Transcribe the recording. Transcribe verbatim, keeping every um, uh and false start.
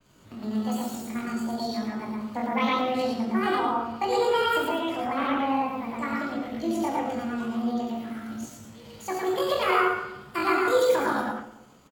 Just conversation of the writers in the Bible, but even that's a very collaborative document produced over time in many different